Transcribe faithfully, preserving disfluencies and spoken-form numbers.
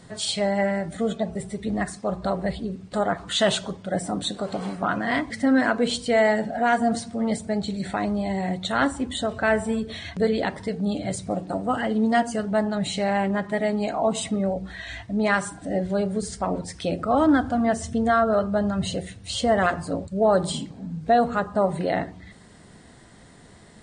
w różnych dyscyplinach sportowych i torach przeszkód, które są przygotowywane. Chcemy, abyście razem wspólnie spędzili fajnie czas i przy okazji byli aktywni sportowo. Eliminacje odbędą się na terenie ośmiu miast województwa łódzkiego, natomiast finały odbędą się w Sieradzu, Łodzi, Bełchatowie,